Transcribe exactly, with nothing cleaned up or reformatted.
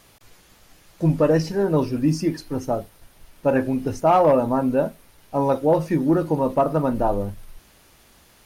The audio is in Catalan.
Comparèixer en el judici expressat, per a contestar a la demanda, en la qual figura com a part demandada.